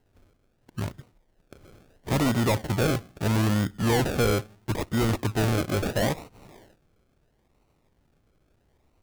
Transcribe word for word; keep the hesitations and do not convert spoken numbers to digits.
How do you do that today? I mean, you also experienced the burnout yourself.